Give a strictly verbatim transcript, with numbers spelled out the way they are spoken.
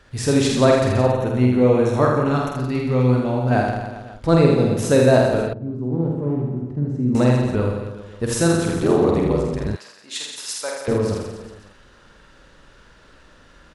He said he should like to help the Negro. His heart went out to the Negro and all that. Plenty of them say that, but he was a little afraid of the Tennessee Land Bill. If Senator Dilworthy wasn't in it, he should suspect there was a